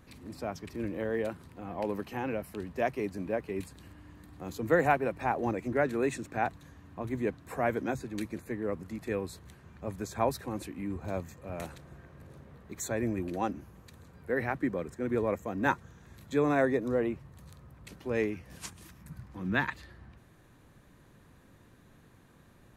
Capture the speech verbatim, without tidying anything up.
in Saskatoon and area, uh, all over Canada for decades and decades. Uh, so I'm very happy that Pat won it. Congratulations, Pat. I'll give you a private message and we can figure out the details of this house concert you have uh, excitingly won. Very happy about it. It's going to be a lot of fun. Now, Jill and I are getting ready to play on that.